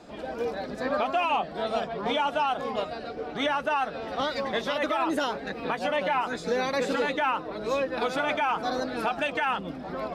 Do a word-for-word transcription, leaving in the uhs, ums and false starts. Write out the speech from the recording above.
কত দুই হাজার দুই হাজার দেড়শো টাকা পাঁচশো টাকা আড়াইশো টাকা দুশো টাকা সাত টাকা